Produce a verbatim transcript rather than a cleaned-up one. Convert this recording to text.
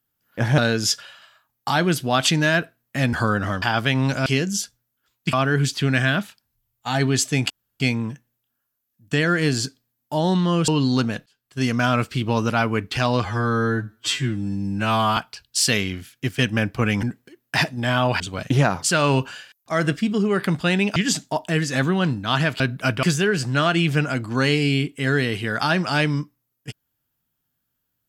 because I was watching that and her and her having uh, kids, the daughter who's two and a half. I was thinking there is almost no limit to the amount of people that I would tell her to not save if it meant putting now his way. Yeah. So are the people who are complaining, you just, does everyone not have a, a dog? Because there's not even a gray area here. I'm, I'm,